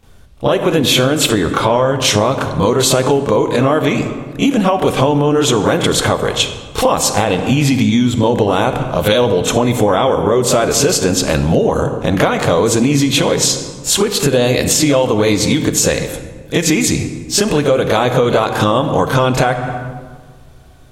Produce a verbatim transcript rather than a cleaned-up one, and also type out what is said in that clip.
Like with insurance for your car, truck, motorcycle, boat, and R V. Even help with homeowners or renters coverage. Plus, add an easy-to-use mobile app, available twenty-four hour roadside assistance, and more, and Geico is an easy choice. Switch today and see all the ways you could save. It's easy. Simply go to geico dot com or contact